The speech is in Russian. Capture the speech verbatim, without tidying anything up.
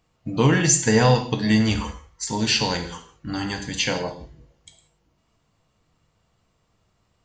Долли стояла подле них, слышала их, но не отвечала.